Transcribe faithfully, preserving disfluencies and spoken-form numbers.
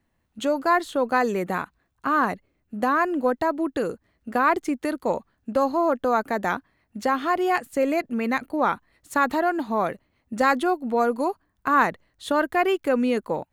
ᱡᱚᱜᱟᱲ ᱥᱚᱜᱟᱲ ᱞᱮᱫᱼᱟ ᱟᱨ ᱫᱟᱱ ᱜᱚᱴᱟᱵᱩᱴᱟᱹ ᱜᱟᱨ ᱪᱤᱛᱟᱹᱨ ᱠᱚ ᱫᱚᱦᱚ ᱚᱴᱚ ᱟᱠᱟᱫᱼᱟ, ᱡᱟᱦᱟᱸ ᱨᱮᱭᱟᱜ ᱥᱮᱞᱮᱫ ᱢᱮᱱᱟᱜ ᱠᱚᱣᱟ ᱥᱟᱫᱷᱟᱨᱚᱱ ᱦᱚᱲ, ᱡᱟᱡᱚᱠ ᱵᱚᱨᱜᱚ ᱟᱨ ᱥᱚᱨᱠᱟᱨᱤ ᱠᱟᱹᱢᱤᱭᱟᱹ ᱠᱚ ᱾